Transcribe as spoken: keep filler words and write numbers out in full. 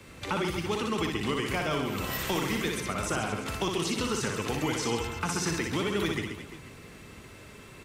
A veinticuatro noventa y nueve cada uno. Horribles para asar o trocitos de cerdo con hueso a sesenta y nueve noventa y nueve.